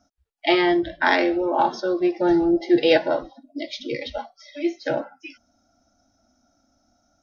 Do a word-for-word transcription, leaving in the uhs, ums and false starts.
and I will also be going to A F O next year as well. So.